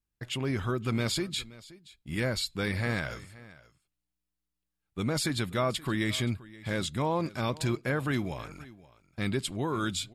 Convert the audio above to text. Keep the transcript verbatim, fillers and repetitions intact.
actually heard the message? Yes, they have. The message of God's creation has gone out to everyone, and its words